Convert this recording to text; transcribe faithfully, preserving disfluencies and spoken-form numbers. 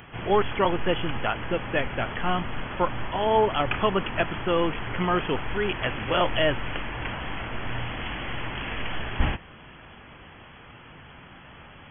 or struggle sessions dot substack dot com for all our public episodes, commercial free, as well as